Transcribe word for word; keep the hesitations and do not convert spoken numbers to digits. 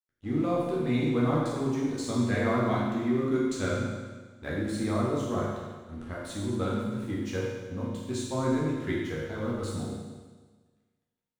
You laughed at me when I told you that some day I might do you a good turn. Now you see I was right, and perhaps you will learn for the future not to despise any creature, however small.